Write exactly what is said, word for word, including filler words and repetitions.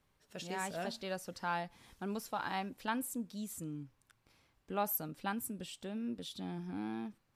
Verstehst ja, du? Ja, ich verstehe das total. Man muss vor allem Pflanzen gießen. Blossom, Pflanzen bestimmen, bestimmen,